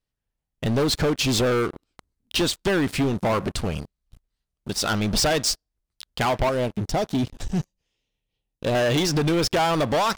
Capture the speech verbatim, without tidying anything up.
And those coaches are just very few and far between. It's, I mean, besides Calipari out of Kentucky, uh, he's the newest guy on the block